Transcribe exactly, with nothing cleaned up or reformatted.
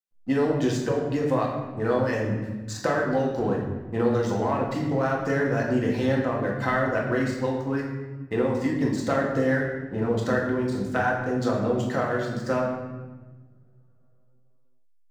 You know, just don't give up, you know, and start locally. You know, there's a lot of people out there that need a hand on their car that race locally. You know, if you can start there, you know, start doing some fat things on those cars and stuff,